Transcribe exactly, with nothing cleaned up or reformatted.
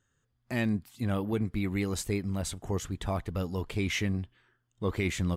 And, you know, it wouldn't be real estate unless, of course, we talked about location, location,